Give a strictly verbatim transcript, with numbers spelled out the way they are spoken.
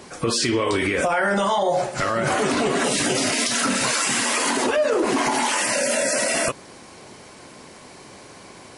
Let's see what we get. Fire in the hole. All right. Woo!